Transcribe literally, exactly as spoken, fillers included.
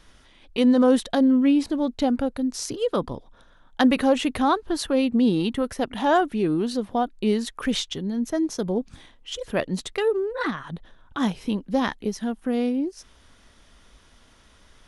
in the most unreasonable temper conceivable, and because she can't persuade me to accept her views of what is Christian and sensible, she threatens to go mad. I think that is her phrase."